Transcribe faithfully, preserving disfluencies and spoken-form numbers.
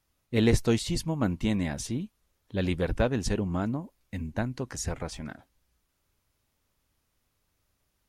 El estoicismo mantiene así la libertad del ser humano en tanto que ser racional.